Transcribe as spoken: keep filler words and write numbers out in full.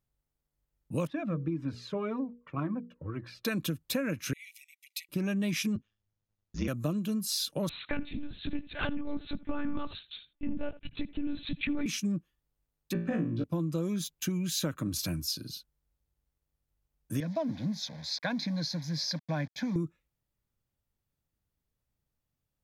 Whatever be the soil, climate, or extent of territory of any particular nation, the abundance or scantiness of its annual supply must, in that particular situation, depend upon those two circumstances. The abundance or scantiness of this supply, too,